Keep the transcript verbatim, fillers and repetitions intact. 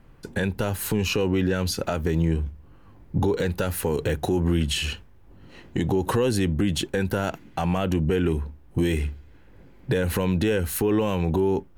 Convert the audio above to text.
enter Funshaw Williams Avenue, go enter for Echo Bridge. You go cross the bridge, enter Ahmadu Bello Way. Then from there, follow am go